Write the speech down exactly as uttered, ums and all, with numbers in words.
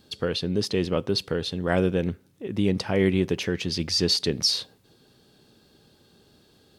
person, this day is about this person, rather than the entirety of the church's existence.